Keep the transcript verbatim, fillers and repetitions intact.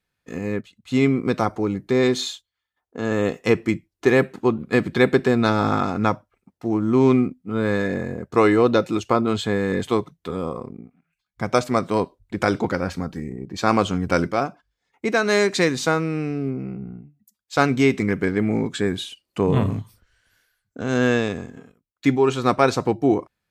ε, ποιοι μεταπολιτές ε, επιτρέπ, επιτρέπεται να, να πουλούν ε, προϊόντα τέλος πάντων σε, στο το κατάστημα, το ιταλικό κατάστημα της Amazon και τα λοιπά. Ήταν, ξέρεις, σαν, σαν gating, ρε παιδί μου, ξέρεις, το, mm. ε, τι μπορούσες να πάρεις από πού.